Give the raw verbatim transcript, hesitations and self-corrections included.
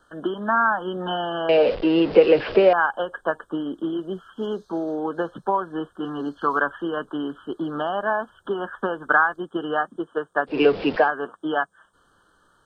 Αντίνα είναι η τελευταία έκτακτη είδηση που δεσπόζει στην ειδησιογραφία της ημέρας και χθες βράδυ κυριάρχησε στα τηλεοπτικά δελτία